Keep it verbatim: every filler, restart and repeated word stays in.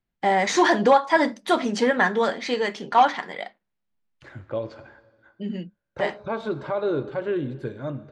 呃，书很多，他的作品其实蛮多的，是一个挺高产的人。高产。嗯哼，他对。他是他的他是以怎样